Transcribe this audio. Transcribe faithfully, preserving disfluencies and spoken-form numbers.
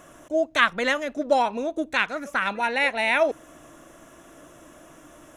กูกักไปแล้วไงกูบอกมึงว่ากูกักตั้งแต่สามวันแรกแล้ว